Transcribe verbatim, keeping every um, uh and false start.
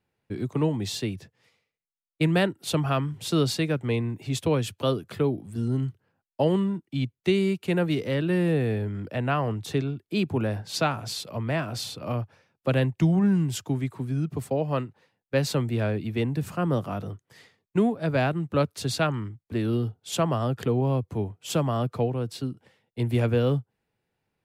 økonomisk set. En mand som ham sidder sikkert med en historisk bred, klog viden. Oven i det kender vi alle af navn til Ebola, SARS og MERS, og hvordan dulen skulle vi kunne vide på forhånd, hvad som vi har i vente fremadrettet. Nu er verden blot tilsammen blevet så meget klogere på så meget kortere tid, end vi har været